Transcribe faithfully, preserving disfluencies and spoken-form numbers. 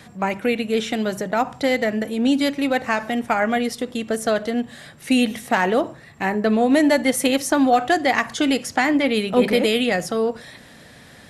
Micro irrigation was adopted, and immediately what happened, farmer used to keep a certain field fallow, and the moment that they save some water, they actually expand their irrigated okay. area. So